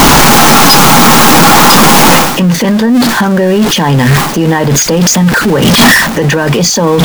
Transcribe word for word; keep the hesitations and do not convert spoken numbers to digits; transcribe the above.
In Finland, Hungary, China, the United States, and Kuwait, the drug is sold